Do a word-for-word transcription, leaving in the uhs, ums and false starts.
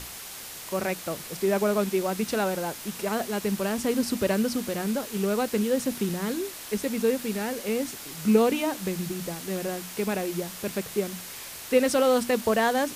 Correcto, estoy de acuerdo contigo, has dicho la verdad. Y que la temporada se ha ido superando, superando, y luego ha tenido ese final, ese episodio final es gloria bendita, de verdad, qué maravilla, perfección. Tiene solo dos temporadas